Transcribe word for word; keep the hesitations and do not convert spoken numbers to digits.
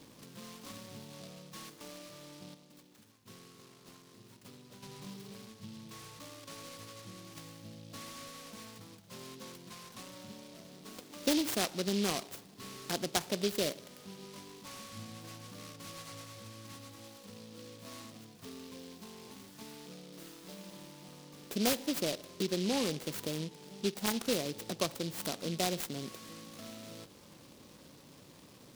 Finish up with a knot at the back of the zip. To make the zip even more interesting, you can create a bottom stop embellishment.